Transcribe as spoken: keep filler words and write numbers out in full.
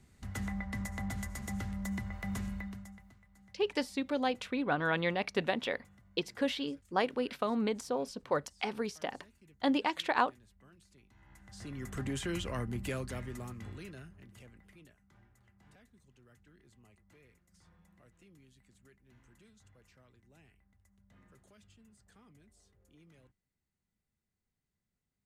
Take the Superlight Tree Runner on your next adventure. Its cushy, lightweight foam midsole supports every step, and the extra out. Senior producers are Miguel Gavilan Molina and Kevin Pina. Technical director is Mike Biggs. Our theme music is written and produced by Charlie Lang. For questions, comments, email